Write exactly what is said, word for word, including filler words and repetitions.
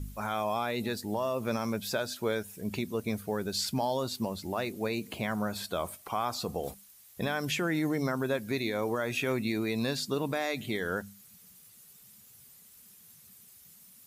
how I just love and I'm obsessed with and keep looking for the smallest, most lightweight camera stuff possible. And I'm sure you remember that video where I showed you in this little bag here